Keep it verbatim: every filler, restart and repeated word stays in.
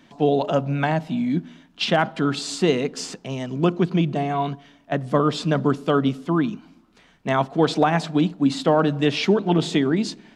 Gospel of Matthew, chapter six, and look with me down at verse number thirty-three. Now, of course, last week we started this short little series